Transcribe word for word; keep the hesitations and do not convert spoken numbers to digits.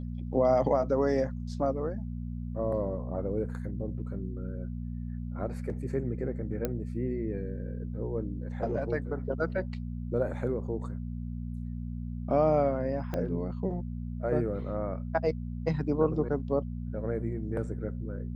و- وعدوية، كنت اسمها عدوية. اه عدوية كان برضو كان آه، عارف كان في فيلم كده كان بيغني فيه آه، اللي هو الحلوة حلقاتك خوخة. برجلاتك. لا لا الحلوة خوخة. اه يا حلو حلو. اخو. ايوه اه. دي برضو الاغنية كانت برضو. الاغنية دي ليها ذكريات معايا.